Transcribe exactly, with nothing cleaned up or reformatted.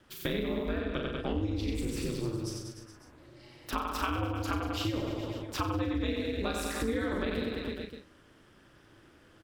fade a little bit, but only Jesus heals wounds. Top, top, top of heal. Top of maybe make it less clear or make it